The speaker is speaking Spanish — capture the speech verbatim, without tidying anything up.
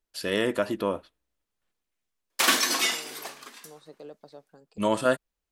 Sé casi todas. Mm, no sé qué le pasó a Frankie. No, ¿sabes?